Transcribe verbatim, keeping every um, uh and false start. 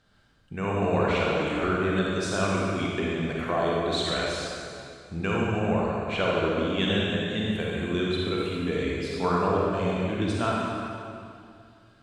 No more shall be heard in it the sound of weeping and the cry of distress. No more shall there be in it an infant who lives but a few days, or an old man who does not